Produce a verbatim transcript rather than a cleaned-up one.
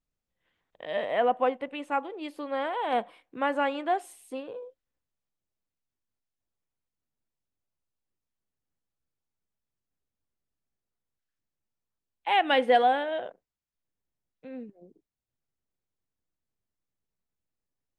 É, ela pode ter pensado nisso, né? Mas ainda assim. É, mas ela. Uhum.